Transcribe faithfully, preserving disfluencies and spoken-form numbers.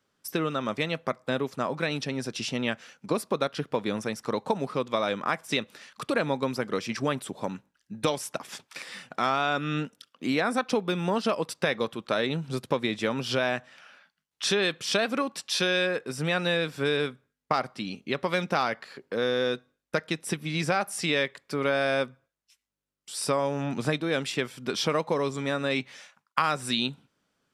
w stylu namawiania partnerów na ograniczenie zacieśniania gospodarczych powiązań, skoro komuchy odwalają akcje, które mogą zagrozić łańcuchom dostaw. Um, ja zacząłbym może od tego tutaj z odpowiedzią, że czy przewrót, czy zmiany w partii? Ja powiem tak, yy, takie cywilizacje, które są, znajdują się w szeroko rozumianej Azji,